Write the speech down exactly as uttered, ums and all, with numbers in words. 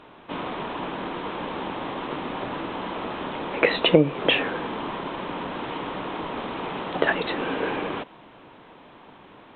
Exchange. Tighten.